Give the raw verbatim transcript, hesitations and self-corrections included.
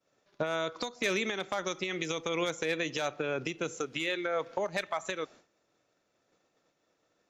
Këto kthjellime në fakt do të jenë bizotëruese edhe gjatë ditës së diel, por her pas here